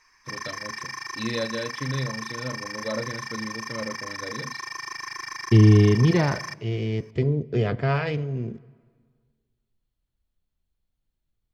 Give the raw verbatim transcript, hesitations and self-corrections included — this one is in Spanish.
Trotamucho. ¿Y de allá de Chile, digamos, tienes algún lugar así en específico que me recomendarías? Eh, mira, eh, ten- eh, acá en,